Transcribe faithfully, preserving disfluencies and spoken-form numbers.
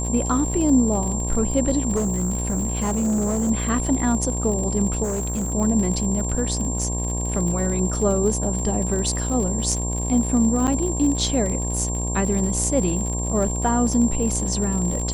The Oppian law prohibited women from having more than half an ounce of gold employed in ornamenting their persons, from wearing clothes of diverse colors, and from riding in chariots, either in the city or a thousand paces round it.